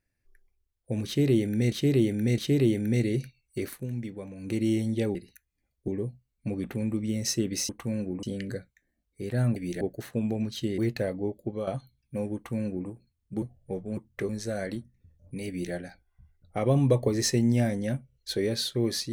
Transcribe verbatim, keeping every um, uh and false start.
Omuceere y'emmere y'emmere y'emmere efumbibwa mu ngeri ey'enjawulo mu bitundu by'ensi ebisinga era ng'ebira okufumba omuceere weetaaga okuba n'obutungulu obutto nzaali n'ebirala. Abamu bakozesa ennyaanya, soya soosi